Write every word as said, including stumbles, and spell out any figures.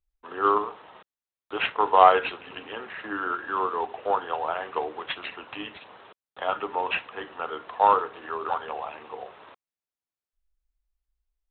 mirror. This provides the inferior iridocorneal angle, which is the deep and the most pigmented part of the iridocorneal angle.